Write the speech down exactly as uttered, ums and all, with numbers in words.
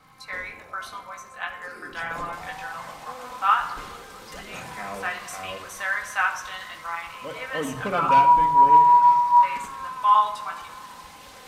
Terry, the personal voices editor for Dialogue, a Journal of Local Thought. Today we're excited to speak with Sarah Safston and Ryan A. Davis. Oh, you put on that thing, really? In the fall twenty